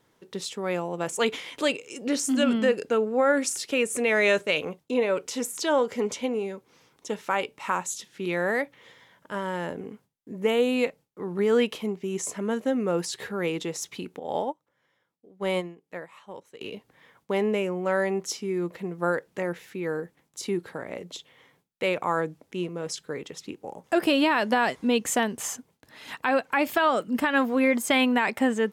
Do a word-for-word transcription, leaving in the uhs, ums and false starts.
destroy all of us. Like, like just mm-hmm. the, the, the worst case scenario thing, you know, to still continue to fight past fear. Um, they really can be some of the most courageous people when they're healthy, when they learn to convert their fear to courage. They are the most courageous people. Okay, yeah, that makes sense. I I felt kind of weird saying that because it